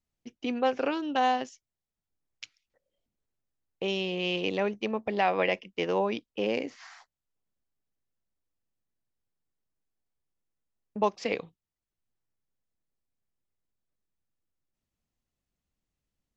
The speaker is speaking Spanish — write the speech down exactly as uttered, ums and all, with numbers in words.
Últimas rondas. Eh, la última palabra que te doy es boxeo.